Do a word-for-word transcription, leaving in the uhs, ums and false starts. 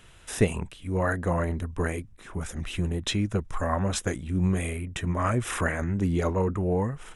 think you are going to break with impunity the promise that you made to my friend the Yellow Dwarf?